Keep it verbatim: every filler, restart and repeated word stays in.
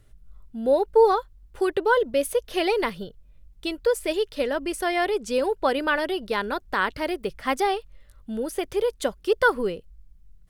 ମୋ ପୁଅ ଫୁଟବଲ ବେଶୀ ଖେଳେ ନାହିଁ, କିନ୍ତୁ ସେହି ଖେଳ ବିଷୟରେ ଯେଉଁ ପରିମାଣରେ ଜ୍ଞାନ ତା'ଠାରେ ଦେଖାଯାଏ, ମୁଁ ସେଥିରେ ଚକିତ ହୁଏ।